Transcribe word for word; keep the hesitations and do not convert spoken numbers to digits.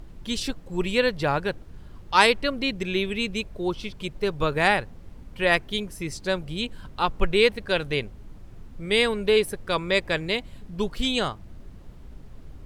किश courier जागत item दी delivery दी कोशश कीते बगैर ट्रैकिंग सिस्टम गी अपडेट करदे न। में उं'दे इस कम्मै कन्नै दुखी आं।